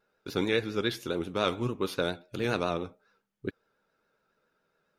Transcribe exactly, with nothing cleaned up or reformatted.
See on Jeesuse ristilemise päev kurbuse ja leinapäev või